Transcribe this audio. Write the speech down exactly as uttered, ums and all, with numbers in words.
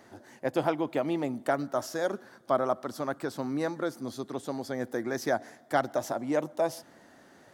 Esto es algo que a mí me encanta hacer para las personas que son miembros. Nosotros somos en esta iglesia Cartas Abiertas.